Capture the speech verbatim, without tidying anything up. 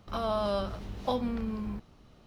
เอ่อ อม